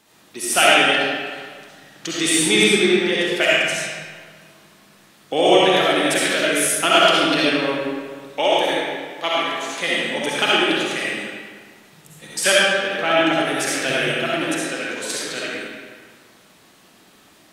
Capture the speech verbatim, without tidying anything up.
decided to dismiss with immediate effect all the cabinet secretaries and Attorney General of the Republic of Kenya, of the Cabinet of Kenya, except the Prime Cabinet Secretary and Cabinet Secretary for Secretary